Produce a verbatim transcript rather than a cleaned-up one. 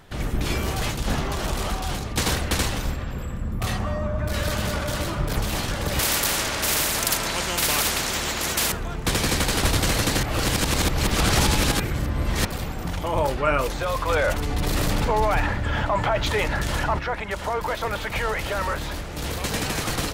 Oh, well. Still clear. All right, I'm patched in. I'm tracking your progress on the security cameras.